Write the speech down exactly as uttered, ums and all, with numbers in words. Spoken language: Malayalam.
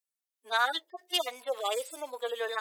നാൽപ്പത്തി അഞ്ച് വയസ്സിന് മുകളിലുള്ള